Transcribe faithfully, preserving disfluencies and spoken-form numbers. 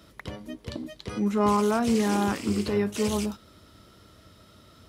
Donc genre là, il y a une bouteille à peau Rover.